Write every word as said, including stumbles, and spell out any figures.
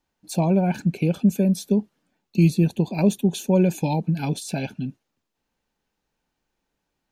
Zahlreichen Kirchenfenster, die sich durch ausdrucksvolle Farben auszeichnen.